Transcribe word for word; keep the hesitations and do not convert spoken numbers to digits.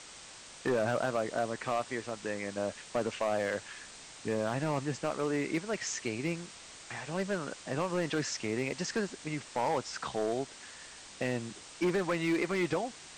Yeah, I have like I have a coffee or something and uh, by the fire. Yeah, I know. I'm just not really even like skating. I don't even I don't really enjoy skating. It just because when you fall, it's cold, and even when you even when you don't